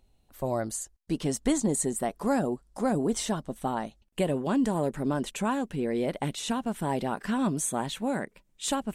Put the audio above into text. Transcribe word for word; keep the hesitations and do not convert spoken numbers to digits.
forms. Because businesses that grow, grow with Shopify. Get a one dollar per month trial period at shopify.com slash work. Shopify